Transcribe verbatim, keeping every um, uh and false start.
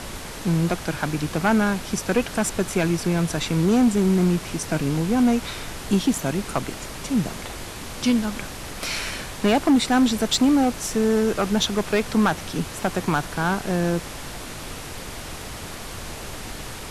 doktor habilitowana, historyczka specjalizująca się między innymi w historii mówionej i historii kobiet. Dzień dobry. Dzień dobry. No ja pomyślałam, że zaczniemy od, od naszego projektu Matki, Statek Matka.